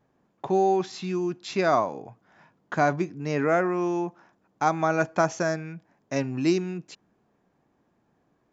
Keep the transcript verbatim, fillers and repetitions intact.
Khoo Swee Chiow, Kavignareru Amallathasan, and Lim